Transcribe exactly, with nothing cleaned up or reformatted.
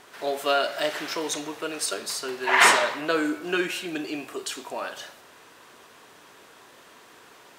of uh, air controls on wood burning stoves, so there's uh, no, no human input required.